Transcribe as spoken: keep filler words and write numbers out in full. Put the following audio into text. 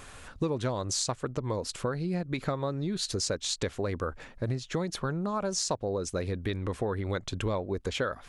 Little John suffered the most, for he had become unused to such stiff labor, and his joints were not as supple as they had been before he went to dwell with the sheriff.